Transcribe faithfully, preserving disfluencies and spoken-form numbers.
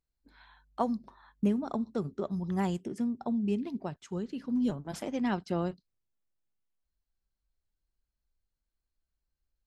Ông, nếu mà ông tưởng tượng một ngày tự dưng ông biến thành quả chuối thì không hiểu nó sẽ thế nào trời.